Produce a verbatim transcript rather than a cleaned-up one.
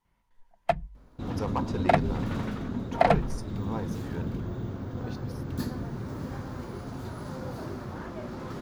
Unser Mathelehrer tollste Beweise führen. Ich nicht.